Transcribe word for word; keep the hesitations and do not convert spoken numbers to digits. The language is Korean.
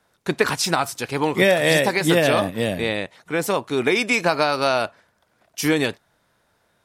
그때 같이 나왔었죠. 개봉을 예, 비슷하게 예, 했었죠. 예, 예. 예. 그래서 그 레이디 가가가 주연이었죠.